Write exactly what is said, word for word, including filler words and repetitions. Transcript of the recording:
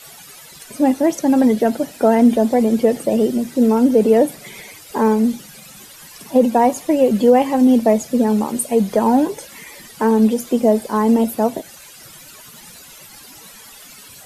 So my first one, I'm going to jump go ahead and jump right into it because I hate making long videos. Um, advice for you. Do I have any advice for young moms? I don't, um, just because I myself